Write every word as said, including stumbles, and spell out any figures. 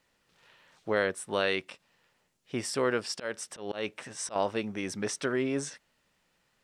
where it's like he sort of starts to like solving these mysteries.